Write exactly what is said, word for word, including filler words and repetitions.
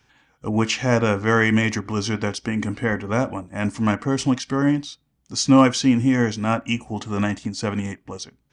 which had a very major blizzard that's being compared to that one. And from my personal experience, the snow I've seen here is not equal to the nineteen seventy-eight blizzard.